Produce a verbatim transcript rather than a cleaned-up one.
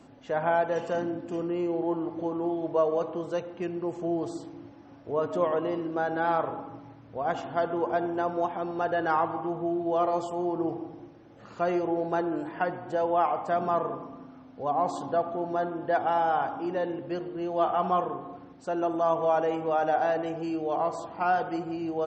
شهادة تنير القلوب وتزكي النفوس وتعلي المنار، وأشهد أن محمدًا عبده ورسوله خير من حج واعتمر وأصدق من دعا إلى البر وأمر، صلى الله عليه وعلى آله وأصحابه